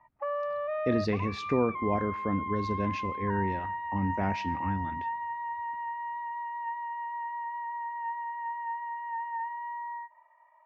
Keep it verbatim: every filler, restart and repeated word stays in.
It is a historic waterfront residential area on Vashon Island.